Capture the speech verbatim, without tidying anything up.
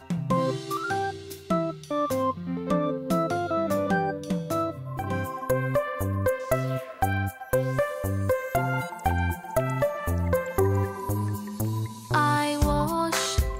I wash